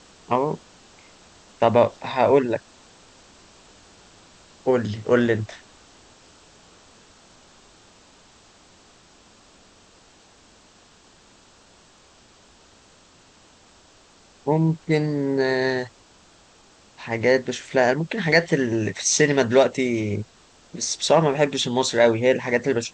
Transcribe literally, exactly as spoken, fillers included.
اهو. طب هقول لك. قول لي قول لي انت. ممكن آه، حاجات بشوف لها، ممكن حاجات اللي في السينما دلوقتي. بس بصراحة ما بحبش المصري قوي، هي الحاجات اللي بشوف